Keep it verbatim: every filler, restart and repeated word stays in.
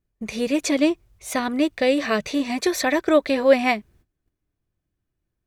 धीरे चलें। सामने कई हाथी हैं जो सड़क रोके हुए हैं।